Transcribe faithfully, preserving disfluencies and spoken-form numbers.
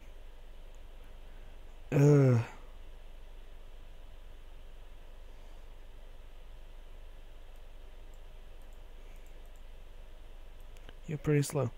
Ugh. You're pretty slow.